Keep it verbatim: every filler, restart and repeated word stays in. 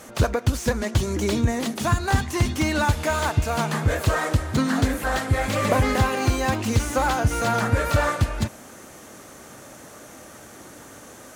labda tuseme kingine. Zanati la kata amefanya, mm. amefanya bandari ya kisasa amefanya.